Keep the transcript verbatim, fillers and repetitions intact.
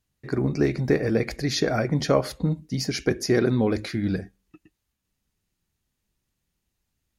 Grundlegende elektrische Eigenschaften dieser speziellen Moleküle.